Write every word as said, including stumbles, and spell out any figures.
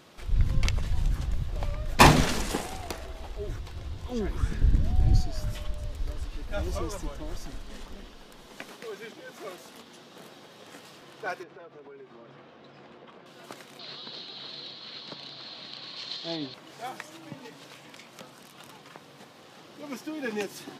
Oh, das ist, das ist die Phase. Was ist jetzt los? Das darf man wohl nicht machen. Hey. Ja, was tue ich denn jetzt?